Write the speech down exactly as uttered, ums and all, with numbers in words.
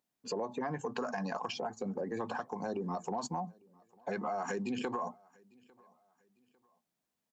اتصالات يعني، فقلت لا يعني اخش احسن باجهزه وتحكم آلي مع في مصنع هيبقى هيديني خبره اكتر.